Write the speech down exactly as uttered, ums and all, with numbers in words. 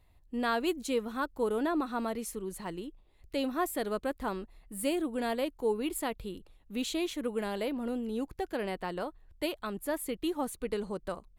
नावीद जेव्हा कोरोना महामारी सुरू झाली, तेव्हा सर्वप्रथम जे रुग्णालय कोविडसाठी विशेष रुग्णालय म्हणून नियुक्त करण्यात आलं, ते आमचं सिटी हॉस्पिटल होतं.